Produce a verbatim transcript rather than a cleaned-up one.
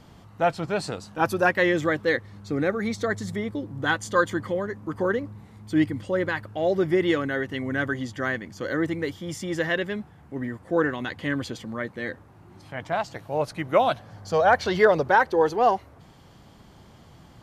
That's what this is. That's what that guy is right there. So whenever he starts his vehicle, that starts record, recording, so he can play back all the video and everything whenever he's driving. So everything that he sees ahead of him will be recorded on that camera system right there. Fantastic. Well, let's keep going. So actually here on the back door as well,